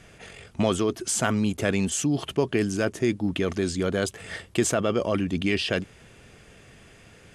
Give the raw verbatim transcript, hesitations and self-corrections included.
مازوت سمی‌ترین سوخت با غلظت گوگرد زیاد است که سبب آلودگی شدید